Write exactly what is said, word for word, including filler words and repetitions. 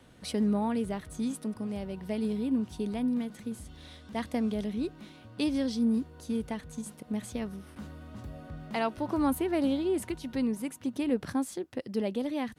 fonctionnement, les artistes. Donc on est avec Valérie, donc, qui est l'animatrice d'Artem Gallery, et Virginie, qui est artiste. Merci à vous. Alors pour commencer, Valérie, est-ce que tu peux nous expliquer le principe de la galerie Artem ?